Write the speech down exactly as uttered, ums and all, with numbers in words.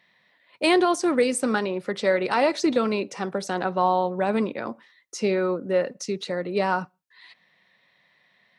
and also raise some money for charity. I actually donate ten percent of all revenue to the, to charity. Yeah.